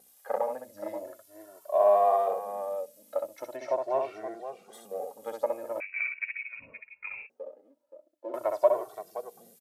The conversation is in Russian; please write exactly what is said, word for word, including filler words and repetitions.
карманных денег, а, там что-то еще отложить смог. Ну, то есть там, например, только рассматривать, рассматривать.